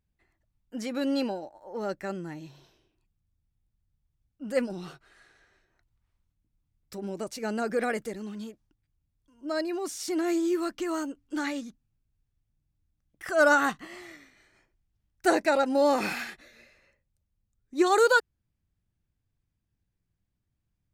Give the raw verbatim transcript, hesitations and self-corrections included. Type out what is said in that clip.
自分にもわかんない。でも友達が殴られてるのに何もしないわけはないから、だからもうやるだけ